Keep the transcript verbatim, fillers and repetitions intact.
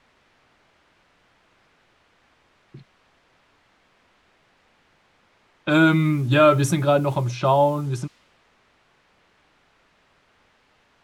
Ähm, ja, wir sind grade noch am Schauen. Wir sind